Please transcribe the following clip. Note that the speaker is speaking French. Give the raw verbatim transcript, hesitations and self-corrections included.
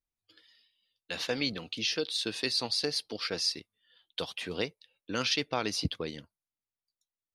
La famille Don Quichotte se fait sans cesse pourchasser, torturer, lyncher par les citoyens.